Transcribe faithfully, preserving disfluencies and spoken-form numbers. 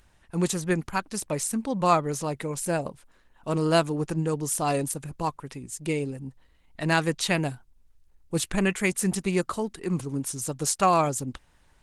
and which has been practiced by simple barbers like yourself, on a level with the noble science of Hippocrates, Galen, and Avicenna, which penetrates into the occult influences of the stars and